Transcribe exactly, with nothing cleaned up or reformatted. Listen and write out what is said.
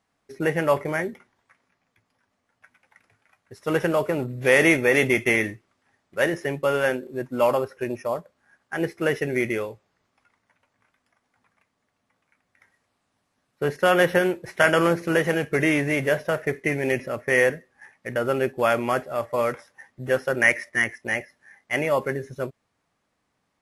installation document. Installation document very very detailed, very simple and with lot of screenshot, and installation video. So installation, standalone installation is pretty easy, just a fifteen minutes affair. It doesn't require much efforts, just a next, next, next. Any operating system